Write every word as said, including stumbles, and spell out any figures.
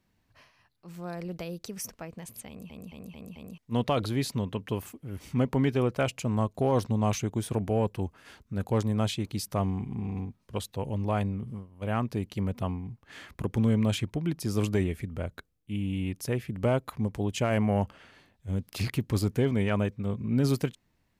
в людей, які виступають на сцені. Ну так, звісно. Тобто ми помітили те, що на кожну нашу якусь роботу, на кожні наші якісь там просто онлайн-варіанти, які ми там пропонуємо нашій публіці, завжди є фідбек. І цей фідбек ми получаємо тільки позитивний. Я навіть не зустрічаю